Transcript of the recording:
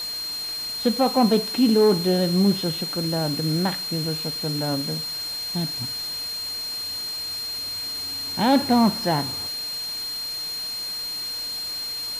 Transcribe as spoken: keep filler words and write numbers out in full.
C'est pas combien de kilos de mousse au chocolat, de marque au chocolat, de... Intense. Intense.